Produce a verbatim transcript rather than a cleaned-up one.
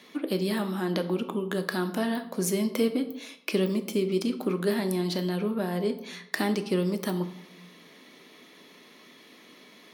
Eri aha muhanda gurikuruga Kampala kuza Entebbe kiromita ibiri kuruga aha nyanja na Rubare kandi kiromita